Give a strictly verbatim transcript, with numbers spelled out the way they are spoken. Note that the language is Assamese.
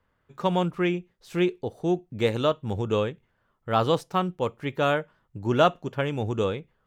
মুখ্যমন্ত্ৰী শ্ৰী অশোক গেহলট মহোদয়, ৰাজস্থান পত্ৰিকাৰ গুলাব কোঠাৰী মহোদয়